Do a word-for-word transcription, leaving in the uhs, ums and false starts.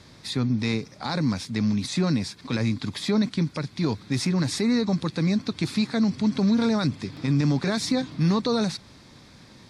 de armas, de municiones, con las instrucciones que impartió, es decir, una serie de comportamientos que fijan un punto muy relevante. En democracia, no todas las